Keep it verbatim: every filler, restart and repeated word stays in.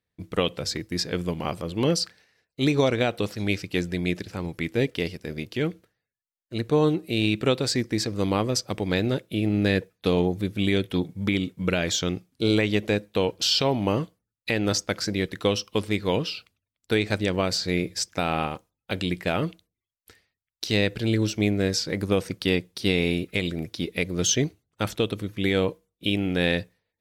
πρόταση της εβδομάδας μας. Λίγο αργά το θυμήθηκες, Δημήτρη, θα μου πείτε, και έχετε δίκιο. Λοιπόν, η πρόταση της εβδομάδας από μένα είναι το βιβλίο του Bill Bryson. Λέγεται «Το Σώμα, ένας ταξιδιωτικός οδηγός». Το είχα διαβάσει στα αγγλικά και πριν λίγους μήνες εκδόθηκε και η ελληνική έκδοση. Αυτό το βιβλίο είναι